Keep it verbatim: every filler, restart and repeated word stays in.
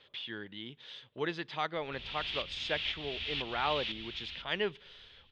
purity? What does it talk about when it talks about sexual immorality, which is kind of